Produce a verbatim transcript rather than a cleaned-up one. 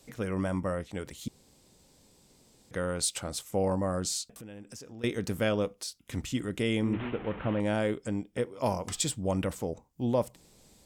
remember, you know, the Heat, Transformers, and as it later developed computer games that were coming out, and it, oh, it was just wonderful. Loved